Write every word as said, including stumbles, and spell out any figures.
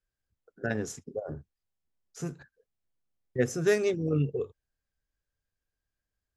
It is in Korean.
다녔습니다. 선, 예, 선생님은 어,